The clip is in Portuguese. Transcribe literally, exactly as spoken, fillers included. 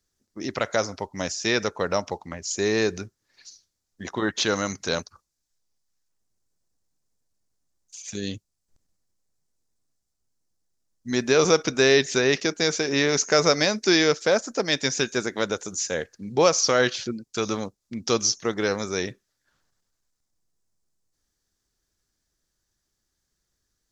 ir para casa um pouco mais cedo, acordar um pouco mais cedo e curtir ao mesmo tempo. Sim. Me dê os updates aí que eu tenho cer- e os casamentos e a festa também tenho certeza que vai dar tudo certo. Boa sorte em todo, em todos os programas aí.